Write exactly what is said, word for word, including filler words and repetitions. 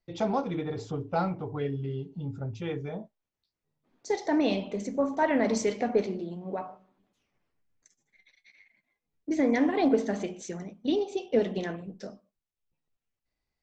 E c'è modo di vedere soltanto quelli in francese? Certamente, si può fare una ricerca per lingua. Bisogna andare in questa sezione, limiti e ordinamento.